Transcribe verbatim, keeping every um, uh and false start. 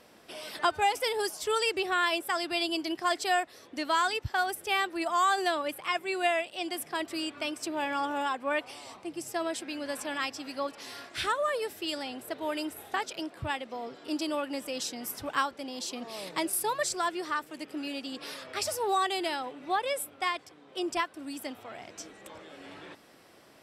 A person who's truly behind celebrating Indian culture, Diwali post stamp, we all know it's everywhere in this country thanks to her and all her hard work. Thank you so much for being with us here on I T V Gold. How are you feeling supporting such incredible Indian organizations throughout the nation and so much love you have for the community? I just want to know, what is that in-depth reason for it?